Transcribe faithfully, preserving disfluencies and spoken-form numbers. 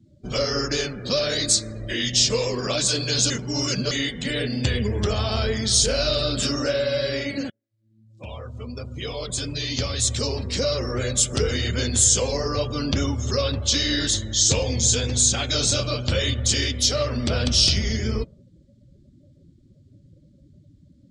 Burden plates, each horizon is a wound beginning, rise and rain. Far from the fjords and the ice-cold currents, ravens soar over new frontiers, songs and sagas of a fate determined shield.